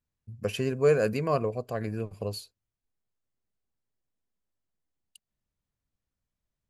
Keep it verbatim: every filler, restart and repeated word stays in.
بشيل البوية القديمة ولا بحط على جديد وخلاص؟